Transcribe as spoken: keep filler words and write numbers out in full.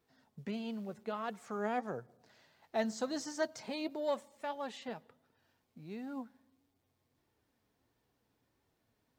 being with God forever. And so this is a table of fellowship. You